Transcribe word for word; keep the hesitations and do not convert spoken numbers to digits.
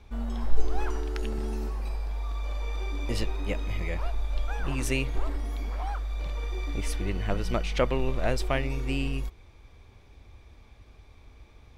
Is it? Yep, here we go. Easy. At least we didn't have as much trouble as finding the